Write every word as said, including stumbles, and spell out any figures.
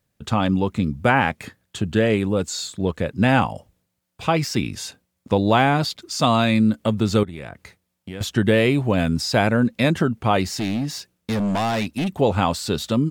time looking back. Today, let's look at now. Pisces, the last sign of the zodiac. Yesterday, when Saturn entered Pisces in my equal house system,